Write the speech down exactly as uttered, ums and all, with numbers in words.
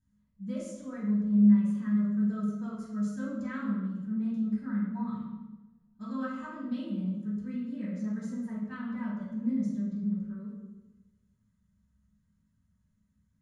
This story will be a nice handle for those folks who are so down on me for making currant wine. Although I haven't made any for three years ever since I found out that the minister didn't approve.